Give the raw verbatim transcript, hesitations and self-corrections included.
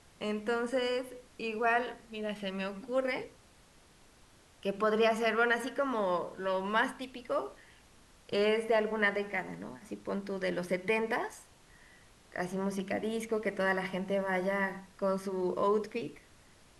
Entonces, igual, mira, se me ocurre que podría ser, bueno, así como lo más típico es de alguna década, ¿no? Así pon tú de los setentas, así música disco, que toda la gente vaya con su outfit